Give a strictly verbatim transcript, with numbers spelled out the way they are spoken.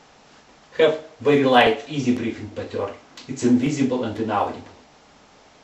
Have very light, easy breathing pattern. It's invisible and inaudible.